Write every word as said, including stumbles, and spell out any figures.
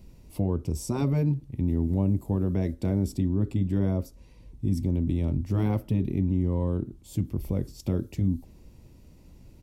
four to seven. In your one quarterback dynasty rookie drafts, he's going to be undrafted. In your Superflex Start two